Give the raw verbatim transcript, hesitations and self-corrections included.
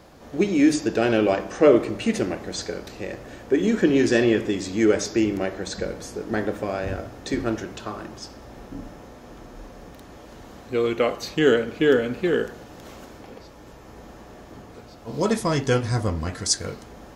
We use the Dynolight Pro computer microscope here, but you can use any of these U S B microscopes that magnify uh, two hundred times. Yellow dots here and here and here. What if I don't have a microscope?